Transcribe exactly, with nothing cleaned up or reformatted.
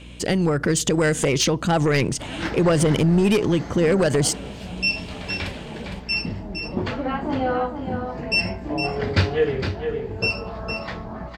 and workers to wear facial coverings. It wasn't immediately clear whether